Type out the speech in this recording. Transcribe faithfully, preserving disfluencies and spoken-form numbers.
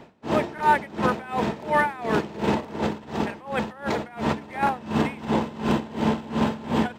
I was jogging for about four hours, and I've only burned about two gallons of diesel. Because